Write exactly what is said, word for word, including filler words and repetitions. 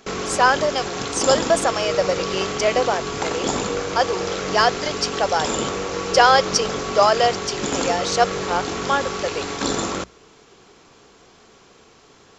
ಸಾಧನವು ಸ್ವಲ್ಪ ಸಮಯದವರೆಗೆ ಜಡವಾಗಿದ್ದರೆ ಅದು ಯಾದೃಚ್ಛಿಕವಾಗಿ ಚಾರ್ಜಿಂಗ್ ಡಾಲರ್ ಚಿಹ್ನೆಯ ಶಬ್ದ ಮಾಡುತ್ತದೆ.